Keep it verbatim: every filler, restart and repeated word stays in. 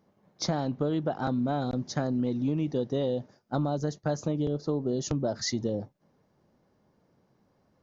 چند باری به عمه‌ام چند میلیونی داده اما ازش پس نگرفته و بهشون بخشیده.